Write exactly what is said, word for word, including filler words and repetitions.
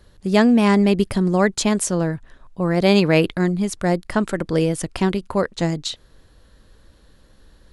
The young man may become Lord Chancellor, or at any rate earn his bread comfortably as a county court judge.